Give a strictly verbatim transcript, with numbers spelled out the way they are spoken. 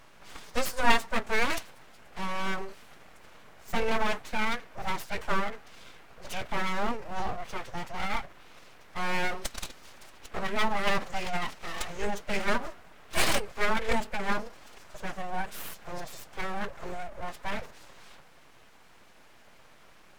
This is the last prepared. Um, single one turn, elastic on, the drip around, we'll refer to that later. Um, and we normally have the uh, uh, U S B hub. Broad U S B hub, so nothing works on this power on the left bank.